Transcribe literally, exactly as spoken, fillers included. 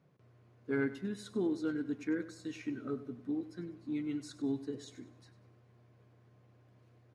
There are two schools under the jurisdiction of the Bulletin Union School District.